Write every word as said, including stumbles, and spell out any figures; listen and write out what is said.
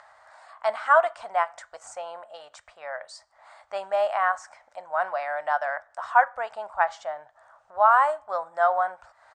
and how to connect with same-age peers. They may ask, in one way or another, the heartbreaking question, why will no one play?